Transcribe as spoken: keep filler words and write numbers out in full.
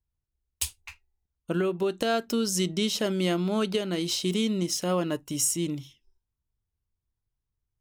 Robo tatu zidisha mia moja na ishirini sawa na tisini.